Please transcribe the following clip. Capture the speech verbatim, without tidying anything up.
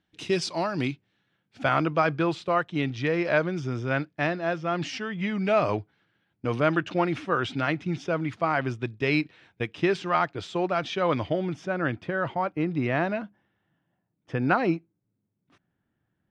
KISS Army, founded by Bill Starkey and Jay Evans, and, and as I'm sure you know, November twenty-first, nineteen seventy-five is the date that KISS rocked a sold-out show in the Holman Center in Terre Haute, Indiana. Tonight,